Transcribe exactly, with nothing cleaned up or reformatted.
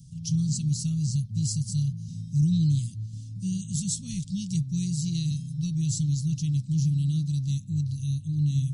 član sam i Saveza pisaca Rumunije. Za svoje knjige, poezije dobio sam i značajne književne nagrade od one